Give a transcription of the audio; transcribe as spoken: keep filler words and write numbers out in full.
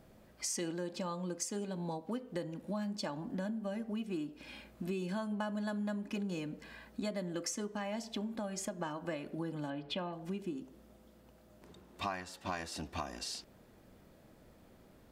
Sự lựa chọn luật sư là một quyết định quan trọng đến với quý vị. Vì hơn ba mươi lăm năm kinh nghiệm, gia đình luật sư Pius chúng tôi sẽ bảo vệ quyền lợi cho quý vị. Pius, Pius and Pius.